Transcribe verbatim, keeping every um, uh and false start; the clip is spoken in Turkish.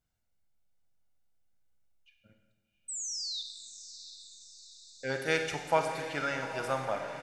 Evet evet, çok fazla Türkiye'den yazan var.